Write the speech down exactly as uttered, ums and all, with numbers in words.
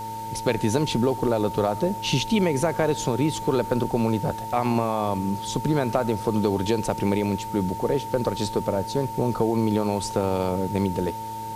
Expertizăm și blocurile alăturate și știm exact care sunt riscurile pentru comunitate. Am uh, suplimentat din fondul de urgență a Primăriei Municipiului București pentru aceste operațiuni cu încă un milion o sută de mii de lei.